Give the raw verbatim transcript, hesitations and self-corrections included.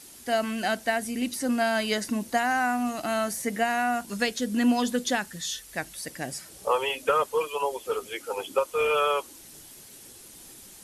тази липса на яснота а, сега вече не можеш да чакаш, както се казва? Ами да, бързо много се развиха нещата.